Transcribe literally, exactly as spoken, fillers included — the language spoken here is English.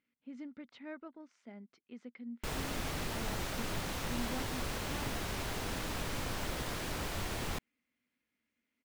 His imperturbable scent is a confused in what is